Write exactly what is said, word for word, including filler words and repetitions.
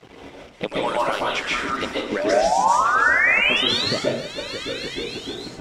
And we want to find your truth in rest.